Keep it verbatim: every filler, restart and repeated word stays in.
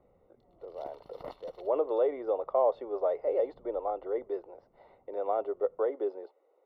design stuff like that. But one of the ladies on the call, she was like, hey, I used to be in the lingerie business. And in the lingerie business,